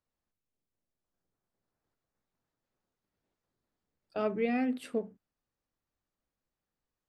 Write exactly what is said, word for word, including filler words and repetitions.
Gabriel çok